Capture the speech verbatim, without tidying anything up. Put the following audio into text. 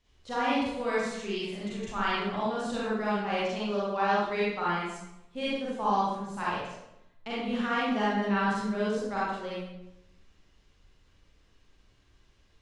Giant forest trees, intertwined and almost overgrown by a tangle of wild grapevines, hid the fall from sight, and behind them the mountain rose abruptly,